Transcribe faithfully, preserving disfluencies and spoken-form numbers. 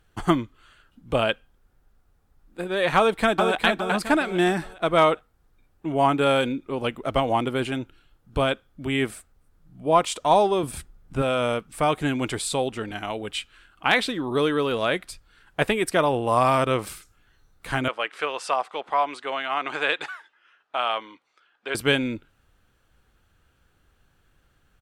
Um, but they, how they've kind of done that, kind of, I was kind of meh about Wanda and like about WandaVision, but we've watched all of the Falcon and Winter Soldier now, which I actually really, really liked. I think it's got a lot of kind of like philosophical problems going on with it. um, there's been